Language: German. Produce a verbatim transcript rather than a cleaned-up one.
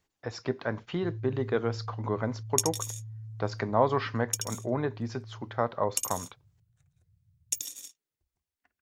Es gibt ein viel billigeres Konkurrenzprodukt, das genauso schmeckt und ohne diese Zutat auskommt.